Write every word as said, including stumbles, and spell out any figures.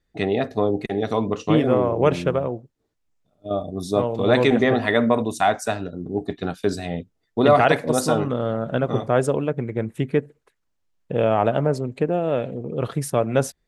امكانيات، هو امكانياته اكبر شويه اكيد، اه من ورشه من بقى و... اه اه بالظبط، الموضوع ولكن بيحتاج. بيعمل حاجات برضه ساعات سهله ممكن تنفذها يعني. ولو انت عارف احتجت مثلا. اصلا، آه، انا كنت اه عايز اقول لك ان كان في كيت آه، على امازون كده، آه، رخيصه، الناس